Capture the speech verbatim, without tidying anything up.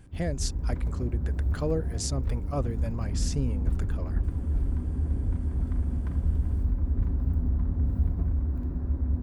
Hence, I concluded that the color is something other than my seeing of the color.